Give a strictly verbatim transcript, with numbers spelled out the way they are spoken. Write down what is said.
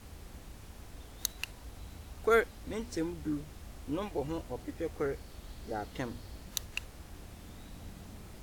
Kor ne ntsɛm dur no bɔ ho ɔpepa kor yɛ apem.